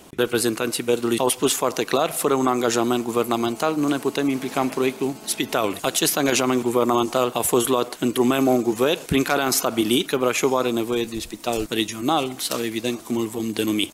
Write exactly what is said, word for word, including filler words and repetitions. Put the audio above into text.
Reprezentanții Berdului au spus foarte clar, fără un angajament guvernamental nu ne putem implica în proiectul spitalului. Acest angajament guvernamental a fost luat într-un memo în guvern, prin care am stabilit că Brașov are nevoie de un spital regional sau evident cum îl vom denumi.